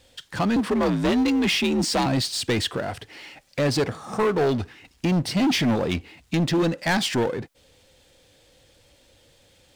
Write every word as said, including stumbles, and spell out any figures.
coming from a vending machine-sized spacecraft as it hurtled intentionally into an asteroid.